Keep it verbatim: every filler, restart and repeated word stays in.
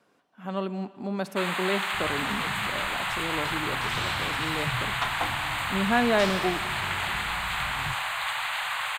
Hän oli mun, mun mielestä oli niin lehtori nimikkeellä, että se ei ollut yliopistolla, se oli lehtori. Niin hän jäi niin kuin